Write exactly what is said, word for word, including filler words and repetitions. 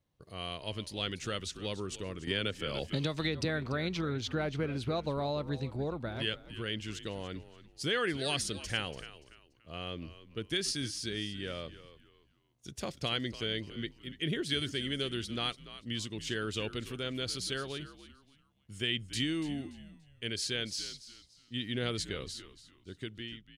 Uh, offensive lineman Travis Glover has gone to the N F L. And don't forget Darren Granger has graduated as well. They're all everything quarterback. Yep, Granger's gone. So they already lost some talent. Um, but this is a uh, it's a tough timing thing. I mean, and here's the other thing. Even though there's not musical chairs open for them necessarily, they do, in a sense, you, you know how this goes. There could be